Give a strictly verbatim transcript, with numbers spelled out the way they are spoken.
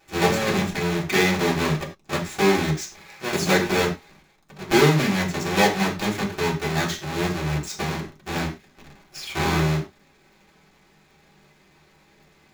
the game over like four weeks. It's like the building it is a lot more difficult than actually using it, so yeah, it's true.